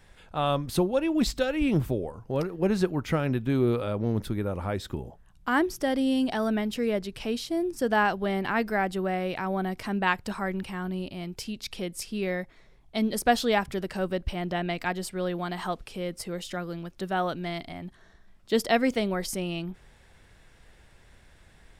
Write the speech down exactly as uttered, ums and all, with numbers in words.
Um, so what are we studying for? What What is it we're trying to do uh, once we get out of high school? I'm studying elementary education so that when I graduate, I want to come back to Hardin County and teach kids here. And especially after the COVID pandemic, I just really want to help kids who are struggling with development and just everything we're seeing.